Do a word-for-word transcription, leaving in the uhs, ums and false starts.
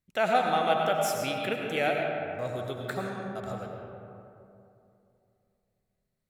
तः मम तत् स्वीकृत्य बहु दुःखम् अभवत्।